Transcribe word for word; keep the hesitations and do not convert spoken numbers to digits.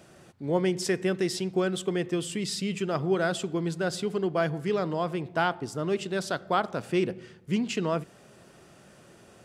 Um homem de setenta e cinco anos cometeu suicídio na rua Horácio Gomes da Silva, no bairro Vila Nova, em Tapes, na noite dessa quarta-feira, vinte e nove